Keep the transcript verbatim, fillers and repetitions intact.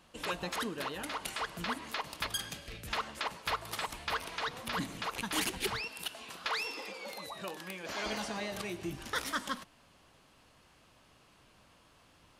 La textura, ¿ya? Uh-huh. Conmigo, espero que no se vaya el rating.